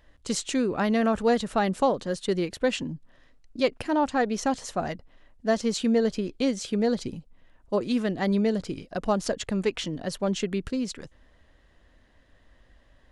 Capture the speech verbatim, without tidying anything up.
'Tis true, I know not where to find fault as to the expression; yet cannot I be satisfied that his humility is humility, or even an humility upon such conviction as one should be pleased with.